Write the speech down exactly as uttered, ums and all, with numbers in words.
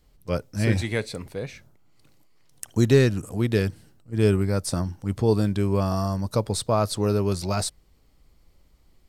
But so hey, did you catch some fish? We did. We did. We did. We got some. We pulled into um, a couple spots where there was less.